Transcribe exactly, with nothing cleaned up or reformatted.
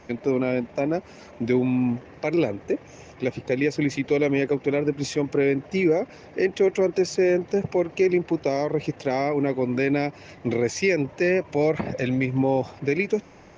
de una ventana de un parlante. La Fiscalía solicitó la medida cautelar de prisión preventiva, entre otros antecedentes, porque el imputado registraba una condena reciente por el mismo delito.